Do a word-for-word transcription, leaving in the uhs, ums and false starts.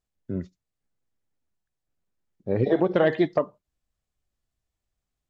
مم. هاري بوتر اكيد طب.